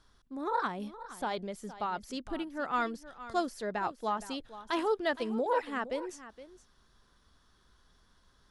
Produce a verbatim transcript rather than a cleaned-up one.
My, sighed Missus Bobbsey, putting her arms closer about Flossie. I hope nothing more happens.